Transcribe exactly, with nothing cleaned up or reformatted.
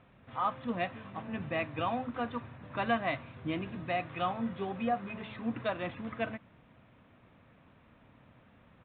आप जो है अपने बैकग्राउंड का जो कलर है, यानी कि बैकग्राउंड जो भी आप वीडियो शूट कर रहे हैं शूट करने